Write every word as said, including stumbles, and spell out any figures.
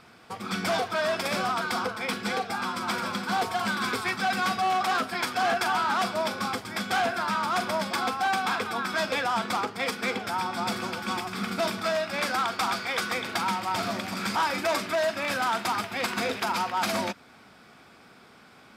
Ay, no me de la